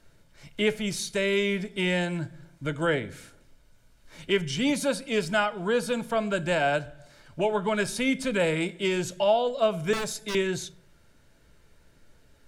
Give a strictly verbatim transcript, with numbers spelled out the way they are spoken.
if he stayed in the grave. If Jesus is not risen from the dead, what we're going to see today is all of this is